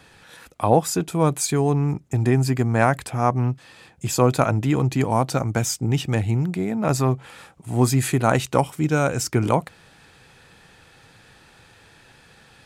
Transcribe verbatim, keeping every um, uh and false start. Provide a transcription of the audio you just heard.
Auch Situationen, in denen Sie gemerkt haben, ich sollte an die und die Orte am besten nicht mehr hingehen, also wo Sie vielleicht doch wieder es gelockt